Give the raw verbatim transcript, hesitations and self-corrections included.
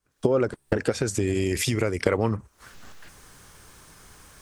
Toda la carcasa es de fibra de carbono.